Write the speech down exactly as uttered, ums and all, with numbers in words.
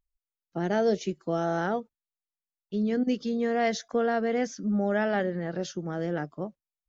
Paradoxikoa da hau, inondik inora eskola berez moralaren erresuma delako.